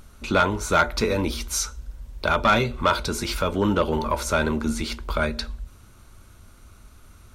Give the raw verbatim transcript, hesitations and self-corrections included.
Lang sagte er nichts. Dabei machte sich Verwunderung auf seinem Gesicht breit.